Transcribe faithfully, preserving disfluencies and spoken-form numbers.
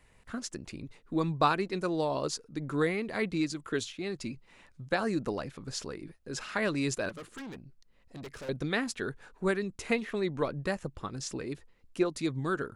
Constantine, who embodied into laws the grand ideas of Christianity, valued the life of a slave as highly as that of a freeman, and declared the master who had intentionally brought death upon a slave guilty of murder.